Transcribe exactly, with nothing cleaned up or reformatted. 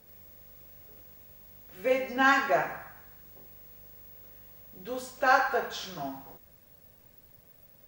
Веднага. Достатъчно.